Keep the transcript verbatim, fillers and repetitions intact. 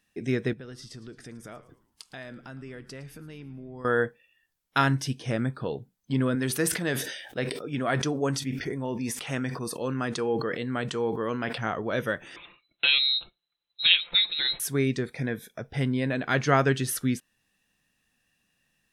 the the ability to look things up, um, and they are definitely more anti-chemical. You know, and there's this kind of like, you know, I don't want to be putting all these chemicals on my dog or in my dog or on my cat or whatever. Swayed of kind of opinion, and I'd rather just squeeze